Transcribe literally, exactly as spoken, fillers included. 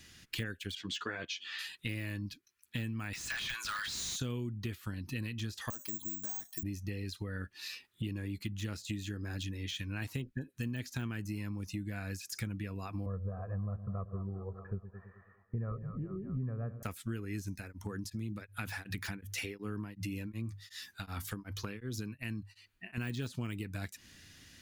characters from scratch. And and my sessions are so different, and it just harkens me back to these days where, you know, you could just use your imagination. And I think that the next time I D M with you guys, it's going to be a lot more of that and less about the rules, because, you know, you, you know, that stuff really isn't that important to me, but I've had to kind of tailor my DMing uh, for my players. And, and, and I just want to get back to